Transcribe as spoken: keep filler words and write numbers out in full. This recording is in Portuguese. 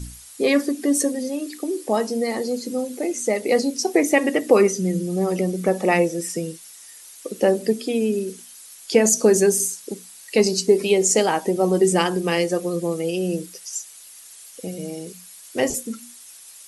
E aí eu fico pensando, gente, como pode, né? A gente não percebe. A gente só percebe depois mesmo, né? Olhando pra trás, assim. O tanto que, que as coisas... Que a gente devia, sei lá, ter valorizado mais alguns momentos. É, mas